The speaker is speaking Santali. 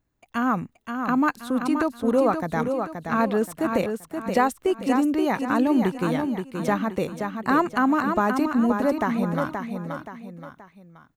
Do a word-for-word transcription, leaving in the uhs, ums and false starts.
ᱟᱢ ᱟᱢᱟᱜ ᱥᱩᱪᱤ ᱫᱚ ᱯᱩᱨᱟᱹᱣ ᱟᱠᱟᱫᱟᱢ ᱟᱨ ᱨᱟᱹᱥᱠᱟᱹᱛᱮ ᱡᱟᱹᱥᱛᱤ ᱠᱤᱨᱤᱧ ᱨᱮᱭᱟᱜ ᱟᱞᱚᱢ ᱨᱤᱠᱟᱹᱭᱟ, ᱡᱟᱦᱟᱸᱛᱮ ᱟᱢ ᱟᱢᱟᱜ ᱵᱟᱡᱮᱴ ᱢᱩᱫᱽᱨᱮ ᱛᱟᱦᱮᱱ ᱢᱟ ᱾